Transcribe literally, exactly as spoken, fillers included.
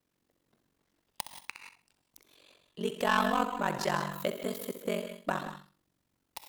Lika ng'o kpaja fete-fete kpang.